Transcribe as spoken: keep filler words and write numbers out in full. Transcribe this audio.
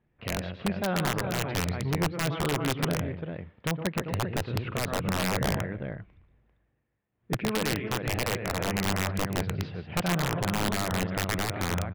Cast, please add on iTunes. Leave us five star reviews today. today. Don't forget to hit that subscribe button while you're there. If you're ready for a headache or running around your business, head on over to